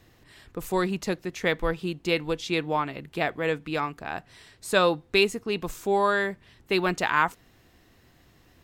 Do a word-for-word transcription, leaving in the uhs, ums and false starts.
before he took the trip where he did what she had wanted, get rid of Bianca. So basically before they went to Africa,